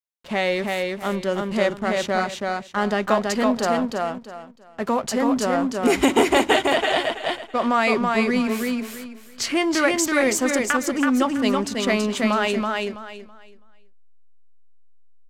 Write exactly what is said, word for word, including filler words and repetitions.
cave, cave under the peer pressure, pressure, and I got and Tinder. I got Tinder. I got Tinder. I got, Tinder. got my, got my brief, brief Tinder, Tinder experience has done absolutely nothing, nothing to change, change my, my